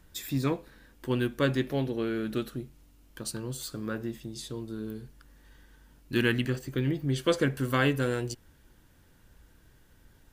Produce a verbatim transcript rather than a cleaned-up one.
suffisant pour ne pas dépendre d'autrui. Personnellement, ce serait ma définition de, de la liberté économique, mais je pense qu'elle peut varier d'un individu.